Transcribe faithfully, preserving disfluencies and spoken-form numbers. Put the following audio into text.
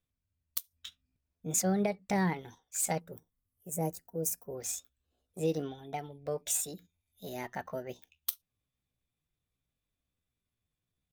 Ensonda ttaano ssatu eza kikuusikuusi ziri munda mu bokisi eya kakobe.